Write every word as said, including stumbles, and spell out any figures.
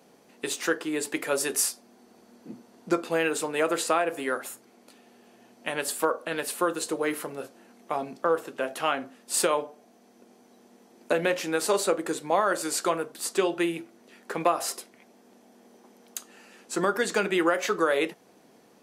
is tricky is because it's the planet is on the other side of the Earth, and it's fur and it's furthest away from the um, Earth at that time. So I mention this also because Mars is going to still be combust. So Mercury is going to be retrograde.